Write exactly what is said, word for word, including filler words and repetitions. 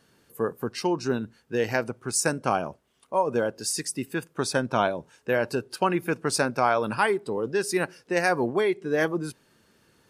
For, for children, they have the percentile. Oh, they're at the sixty-fifth percentile. They're at the twenty-fifth percentile in height or this, you know. They have a weight. They have this.